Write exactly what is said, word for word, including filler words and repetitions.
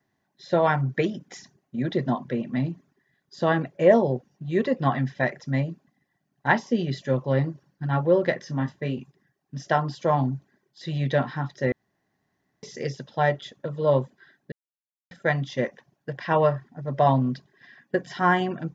So I'm beat, you did not beat me. So I'm ill, you did not infect me. I see you struggling, and I will get to my feet and stand strong so you don't have to. This is the pledge of love, the friendship, the power of a bond, that time and